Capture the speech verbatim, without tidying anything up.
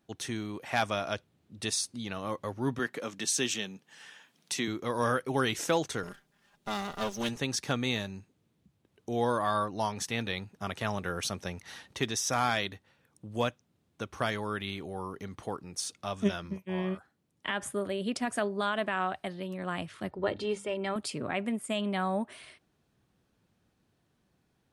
to have a, a dis, you know, a, a rubric of decision to, or or a filter uh, of when things come in or are long-standing on a calendar or something to decide what the priority or importance of them mm-hmm. are. Absolutely. He talks a lot about editing your life. Like, what do you say no to? I've been saying no